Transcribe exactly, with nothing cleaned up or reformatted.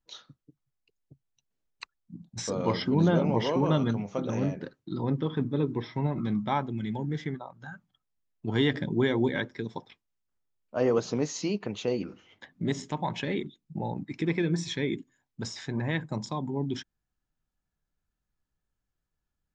بس فبالنسبه لي برشلونة برشلونة الموضوع كان من مفاجاه لو انت يعني. لو انت واخد بالك برشلونة من بعد ما نيمار مشي من عندها، وهي كان وقع وقعت كده فترة. ايوه بس ميسي كان شايل. ميسي طبعا شايل، ما هو كده كده ميسي شايل، بس في النهاية كان صعب برضه